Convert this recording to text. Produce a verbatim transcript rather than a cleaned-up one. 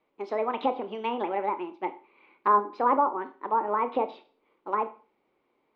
And so they want to catch them humanely, whatever that means. But um, so I bought one. I bought a live catch, a live